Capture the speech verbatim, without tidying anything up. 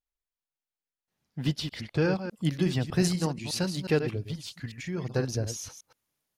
Viticulteur, il devient président du syndicat de la viticulture d'Alsace.